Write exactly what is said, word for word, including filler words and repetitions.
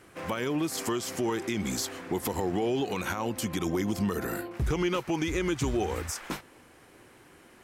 Viola's first four Emmys were for her role on How to Get Away with Murder. Coming up on the Image Awards,